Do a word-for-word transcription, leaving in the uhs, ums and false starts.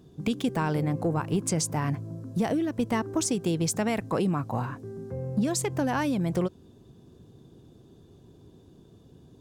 digitaalinen kuva itsestään ja ylläpitää positiivista verkkoimagoa. Jos et ole aiemmin tullut